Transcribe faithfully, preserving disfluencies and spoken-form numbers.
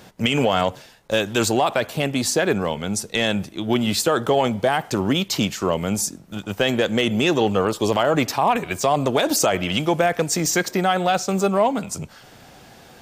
Meanwhile, uh, there's a lot that can be said in Romans, and when you start going back to reteach Romans, the thing that made me a little nervous was if I already taught it. It's on the website even. You can go back and see sixty-nine lessons in Romans. And